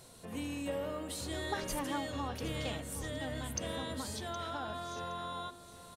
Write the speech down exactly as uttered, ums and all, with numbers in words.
No matter how hard it gets, no matter how much it hurts,